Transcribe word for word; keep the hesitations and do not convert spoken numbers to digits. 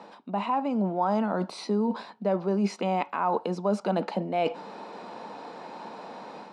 But having one or two that really stand out is what's going to connect